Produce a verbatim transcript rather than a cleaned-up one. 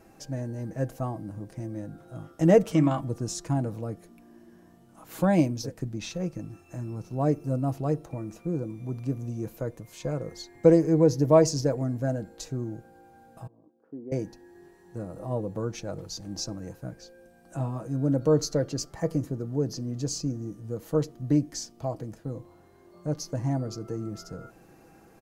This man named Ed Fountain who came in. Uh, and Ed came out with this kind of like frames that could be shaken, and with light, enough light pouring through them would give the effect of shadows. But it, it was devices that were invented to uh, create the, all the bird shadows and some of the effects. Uh, when the birds start just pecking through the woods and you just see the, the first beaks popping through, that's the hammers that they used to